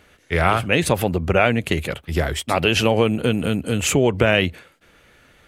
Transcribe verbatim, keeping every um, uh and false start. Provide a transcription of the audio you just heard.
Ja. Dat is meestal van de bruine kikker. Juist. Nou, er is nog een, een, een, een soort bij